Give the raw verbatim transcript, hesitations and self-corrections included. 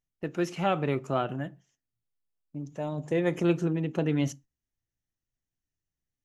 Depois que reabriu, claro, né? Então teve aquele clima de pandemia.